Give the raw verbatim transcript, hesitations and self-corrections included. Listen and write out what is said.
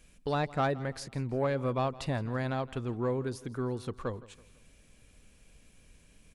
Black-eyed Mexican boy of about ten ran out to the road as the girls approached.